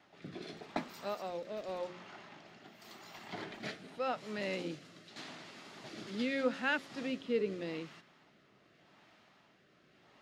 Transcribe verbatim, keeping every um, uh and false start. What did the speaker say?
Uh-oh, uh-oh. Fuck me. You have to be kidding me.